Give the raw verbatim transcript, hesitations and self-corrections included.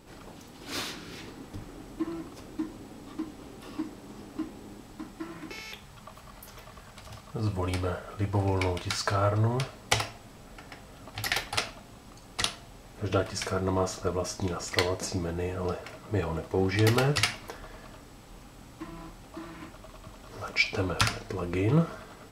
Zvolíme libovolnou tiskárnu. Každá tiskárna má své vlastní nastavovací menu, ale my ho nepoužijeme. Načteme plugin.